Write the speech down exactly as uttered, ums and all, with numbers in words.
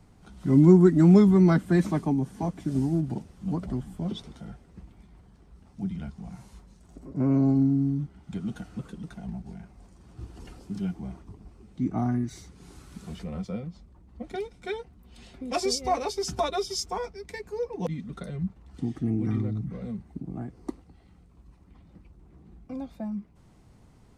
You're moving, you're moving my face like I'm a fucking robot. No what problem. the fuck? Just look at her. What do you like about her? Um. Get, look at, look at, look at her, my boy. What do you like about her? The eyes. Oh, she got nice eyes? Okay, okay. That's a start, that's a start, that's a start. Okay, cool. Look at him. Talking what do you like about him? Like. Nothing.